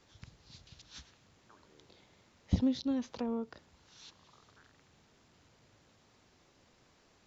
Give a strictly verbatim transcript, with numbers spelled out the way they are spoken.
смешной островок